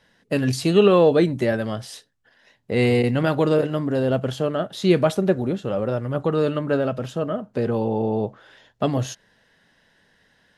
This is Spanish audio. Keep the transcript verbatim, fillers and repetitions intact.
En el siglo veinte, además. Eh, no me acuerdo del nombre de la persona. Sí, es bastante curioso, la verdad. No me acuerdo del nombre de la persona, pero vamos.